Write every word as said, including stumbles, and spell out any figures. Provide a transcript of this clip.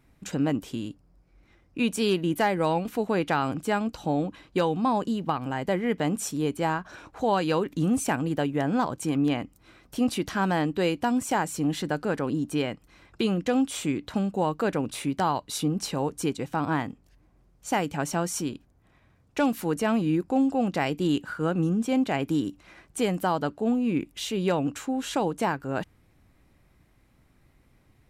纯问题。预计李在镕副会长将同有贸易往来的日本企业家或有影响力的元老见面，听取他们对当下形势的各种意见，并争取通过各种渠道寻求解决方案。下一条消息，政府将于公共宅地和民间宅地建造的公寓适用出售价格。